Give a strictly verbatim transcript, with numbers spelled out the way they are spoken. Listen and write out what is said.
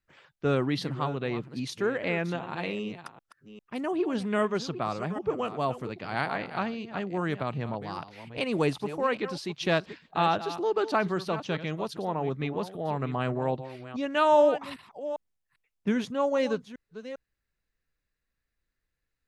the recent holiday of Easter, and I I know he was nervous about it. I hope it went well for the guy. I I, I worry about him a lot. Anyways, before I get to see Chet, uh, just a little bit of time for a self-check-in. What's going on with me? What's going on in my world? You know, there's no way that...